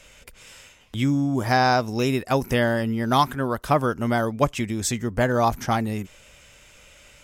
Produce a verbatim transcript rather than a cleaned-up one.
You have laid it out there and you're not going to recover it no matter what you do. So you're better off trying to